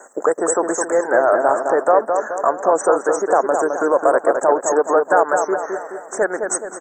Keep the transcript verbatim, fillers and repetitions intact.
უკეთესობისკენ ნახდება ამ თვალსაზრისით ამაზე თუ ვილაპარაკებთ აუცილებლად და ამაში ჩემი